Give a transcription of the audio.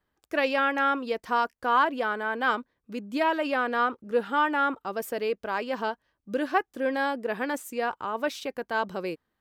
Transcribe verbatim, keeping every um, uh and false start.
क्रयाणां यथा कार् यानानां, विद्यालयानां, गृहाणाम् अवसरे प्रायः बृहत् ऋण ग्रहणस्य आवश्यकता भवेत्।